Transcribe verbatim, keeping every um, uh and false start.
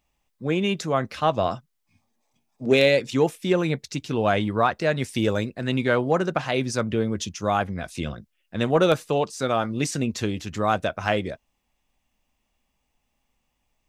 we need to uncover where, if you're feeling a particular way, you write down your feeling and then you go, what are the behaviors I'm doing which are driving that feeling? And then what are the thoughts that I'm listening to to drive that behavior?